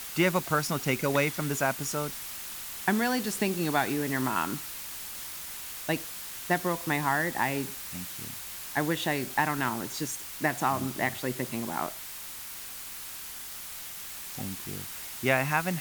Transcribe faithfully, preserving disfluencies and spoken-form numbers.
Do you have a personal takeaway from this episode? I'm really just thinking about you and your mom. Like, that broke my heart. I Thank you. I wish I, I don't know. It's just, that's all I'm actually thinking about. Thank you. Yeah, I haven't